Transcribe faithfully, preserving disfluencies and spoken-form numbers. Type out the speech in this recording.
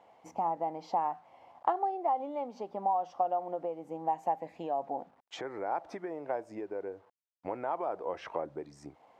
کردن شهر، اما این دلیل نمیشه که ما آشغالامونو بریزیم وسط خیابون. چه ربطی به این قضیه داره؟ ما نباید آشغال بریزیم.